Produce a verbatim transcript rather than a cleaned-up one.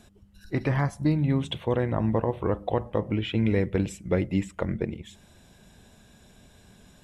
It has been used for a number of record publishing labels by these companies.